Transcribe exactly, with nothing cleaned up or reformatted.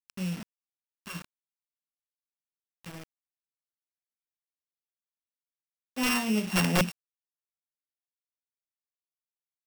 อืมค่ะได้เลยค่ะ